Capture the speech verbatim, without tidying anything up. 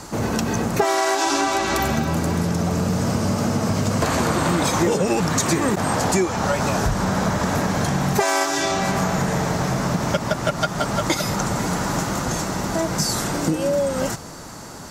Oh, dude, do it right now. That's really